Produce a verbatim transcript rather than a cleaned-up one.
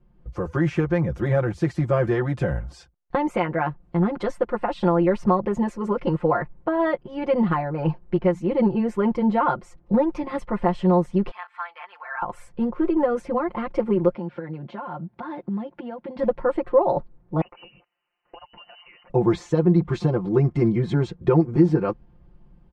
for free shipping and three hundred sixty-five day returns. I'm Sandra, and I'm just the professional your small business was looking for. But you didn't hire me because you didn't use LinkedIn Jobs. LinkedIn has professionals you can't find anywhere else, including those who aren't actively looking for a new job, but might be open to the perfect role. Like over seventy percent of LinkedIn users don't visit a